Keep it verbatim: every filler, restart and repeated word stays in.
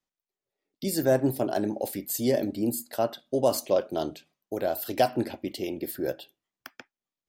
Diese werden von einem Offizier im Dienstgrad Oberstleutnant oder Fregattenkapitän geführt.